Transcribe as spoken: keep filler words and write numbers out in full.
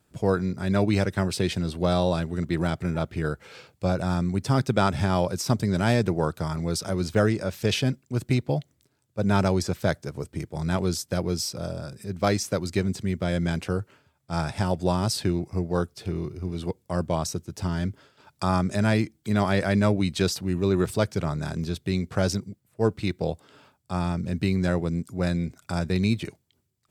important. I know we had a conversation as well. I, we're going to be wrapping it up here, but um, we talked about how it's something that I had to work on. Was I was very efficient with people, but not always effective with people, and that was that was uh, advice that was given to me by a mentor, uh, Hal Bloss, who who worked who who was our boss at the time. Um, and I, you know, I, I know we just we really reflected on that and just being present for people um, and being there when when uh, they need you.